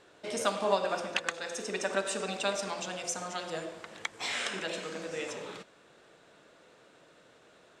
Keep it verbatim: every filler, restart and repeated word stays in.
Jakie są powody właśnie tego, że chcecie być akurat przewodniczącym, może nie w samorządzie i dlaczego kandydujecie?